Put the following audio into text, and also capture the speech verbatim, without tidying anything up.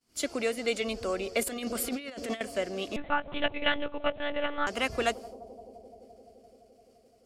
curiosi dei genitori e sono impossibili da tenere fermi. Infatti la più grande occupazione della madre è quella